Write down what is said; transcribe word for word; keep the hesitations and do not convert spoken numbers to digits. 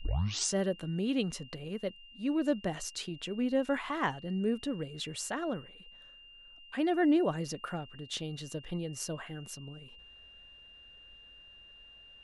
You said at the meeting today that you were the best teacher we'd ever had and moved to raise your salary. I never knew Isaac Cropper to change his opinion so handsomely.